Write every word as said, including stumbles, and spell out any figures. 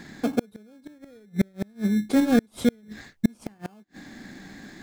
我觉得就是人真的是你想要